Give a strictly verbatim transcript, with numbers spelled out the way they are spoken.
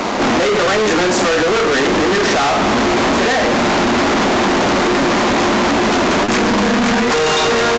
make arrangements for delivery in your shop today.